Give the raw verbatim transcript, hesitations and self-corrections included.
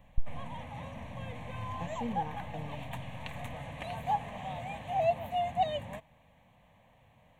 Афина, э...